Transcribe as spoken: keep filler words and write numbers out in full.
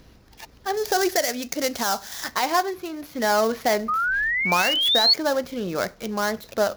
I'm so excited. If you couldn't tell, I haven't seen snow since March, but that's because I went to New York in March. But